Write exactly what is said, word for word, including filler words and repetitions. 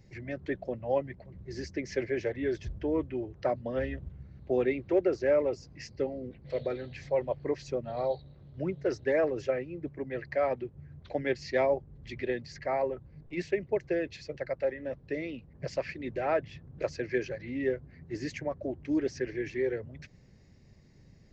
movimento econômico, existem cervejarias de todo o tamanho, porém todas elas estão trabalhando de forma profissional, muitas delas já indo para o mercado comercial de grande escala. Isso é importante. Santa Catarina tem essa afinidade da cervejaria, existe uma cultura cervejeira muito